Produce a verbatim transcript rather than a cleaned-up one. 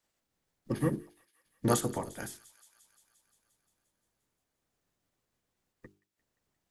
Ujú. No soportas.